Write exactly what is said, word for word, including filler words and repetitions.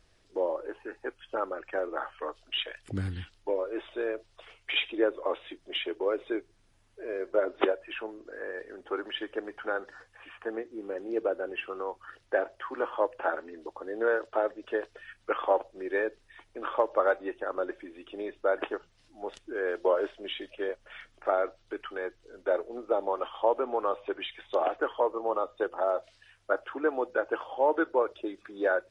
باعث حفظ عملکرد افراد میشه، بله. باعث پیشگیری از آسیب میشه، باعث وضعیتشون اینطوری میشه که میتونن سیستم ایمنی بدنشون رو در طول خواب ترمیم بکنه. این فردی که به خواب میره، این خواب فقط یک عمل فیزیکی نیست، بلکه باعث میشه که فرد بتونه در اون زمان خواب مناسبش که ساعت خواب مناسب هست و طول مدت خواب با کیفیت